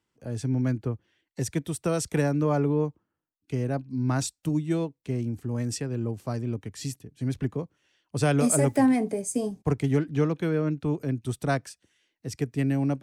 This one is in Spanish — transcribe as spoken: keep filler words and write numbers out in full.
a ese momento, es que tú estabas creando algo que era más tuyo que influencia del lo-fi de lo que existe. ¿Sí me explicó? O sea, lo, Exactamente, lo que, sí. Porque yo, yo lo que veo en, tu, en tus tracks es que tiene una,